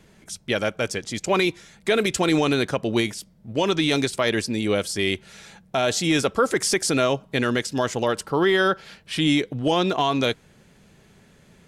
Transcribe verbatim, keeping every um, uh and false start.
Yeah, that, that's it. She's twenty, going to be twenty-one in a couple weeks. One of the youngest fighters in the U F C. Uh, she is a perfect six and oh in her mixed martial arts career. She won on the